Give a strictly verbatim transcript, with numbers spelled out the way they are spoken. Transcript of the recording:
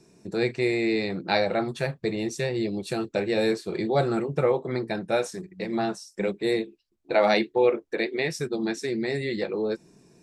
Entonces que agarra muchas experiencias y mucha nostalgia de eso. Igual no era un trabajo que me encantase. Es más, creo que trabajé ahí por tres meses, dos meses y medio y ya luego